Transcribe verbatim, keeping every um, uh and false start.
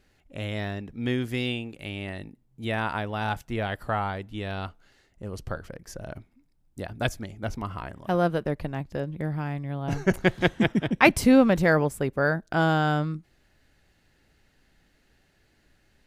and moving, and yeah, I laughed, yeah, I cried, yeah, it was perfect. So yeah, that's me. That's my high and low. I love that they're connected. Your high and your low. I too am a terrible sleeper. Um,